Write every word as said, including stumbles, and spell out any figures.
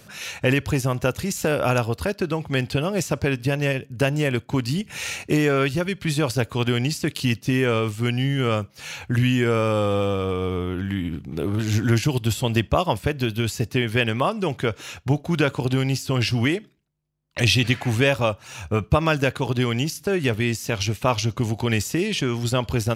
Elle est présentatrice à la retraite donc maintenant. Elle s'appelle Danielle, Danielle Cody et euh, il y avait plusieurs accordéonistes qui étaient euh, venus euh, lui, euh, lui le jour de son départ en fait de, de cet événement. Donc euh, beaucoup d'accordéonistes ont joué. J'ai découvert euh, pas mal d'accordéonistes. Il y avait Serge Farge que vous connaissez. Je vous en présente